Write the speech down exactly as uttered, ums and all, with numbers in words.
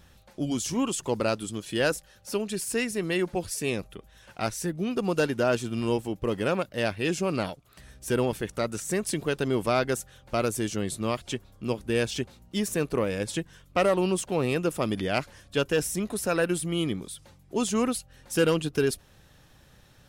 Os juros cobrados no FIES são de seis vírgula cinco por cento. A segunda modalidade do novo programa é a regional. Serão ofertadas cento e cinquenta mil vagas para as regiões Norte, Nordeste e Centro-Oeste para alunos com renda familiar de até cinco salários mínimos. Os juros serão de três por cento.